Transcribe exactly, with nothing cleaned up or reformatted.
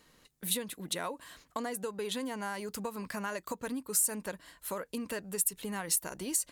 wziąć udział. Ona jest do obejrzenia na YouTube'owym kanale Copernicus Center for Interdisciplinary Studies